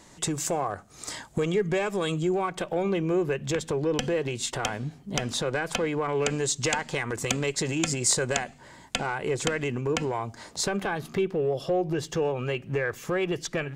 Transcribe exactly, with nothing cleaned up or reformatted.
too far. When you're beveling, you want to only move it just a little bit each time, and so that's where you want to learn this jackhammer thing. Makes it easy so that uh, it's ready to move along. Sometimes people will hold this tool and they, they're afraid it's going to